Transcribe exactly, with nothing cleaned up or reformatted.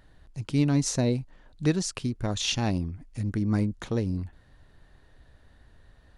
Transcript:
Again I say, let us keep our shame and be made clean.